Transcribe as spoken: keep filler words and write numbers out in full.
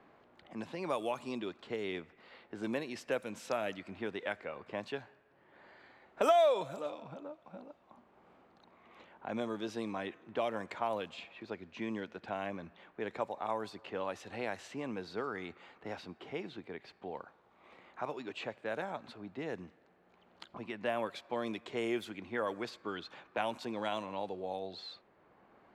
And the thing about walking into a cave is the minute you step inside, you can hear the echo, can't you? Hello, hello, hello, hello. I remember visiting my daughter in college. She was like a junior at the time, and we had a couple hours to kill. I said, hey, I see in Missouri they have some caves we could explore. How about we go check that out? And so we did. We get down, we're exploring the caves. We can hear our whispers bouncing around on all the walls.